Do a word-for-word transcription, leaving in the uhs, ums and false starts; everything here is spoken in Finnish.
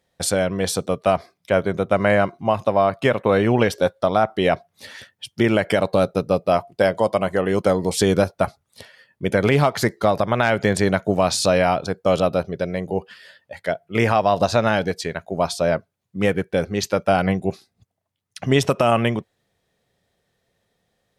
missä tota, käytiin tätä meidän mahtavaa kiertueen julistetta läpi, ja Ville kertoi, että tota, teidän kotonakin oli juteltu siitä, että miten lihaksikkaalta mä näytin siinä kuvassa, ja sitten toisaalta, että miten niinku, ehkä lihavalta sä näytit siinä kuvassa, ja mietitte, että mistä tämä niinku, mistä tää on niinku